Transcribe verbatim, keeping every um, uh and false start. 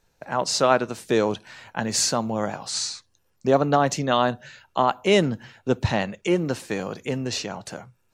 outside of the field and is somewhere else. The other ninety-nine are in the pen, in the field, in the shelter.